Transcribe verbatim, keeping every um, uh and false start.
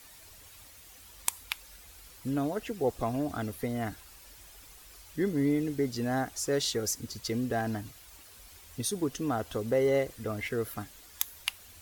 Nnawɔtwe bɔpa ho anɔpɛ yi a, wimuwii no bɛgyina Celsius nkyekyɛmu dunnan. Nsu bɛtum atɔ bɛyɛ dɔnhwere fa.